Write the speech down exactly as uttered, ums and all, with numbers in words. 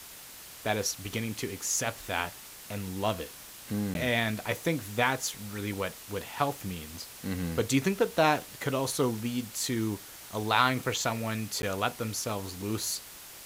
that is beginning to accept that and love it. Mm. And I think that's really what, what health means. Mm-hmm. But do you think that that could also lead to allowing for someone to let themselves loose